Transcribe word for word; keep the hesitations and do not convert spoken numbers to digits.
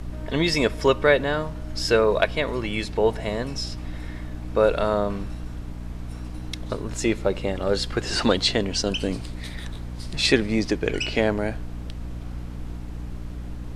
And I'm using a flip right now, so I can't really use both hands, but um, let's see if I can. I'll just put this on my chin or something. I should have used a better camera.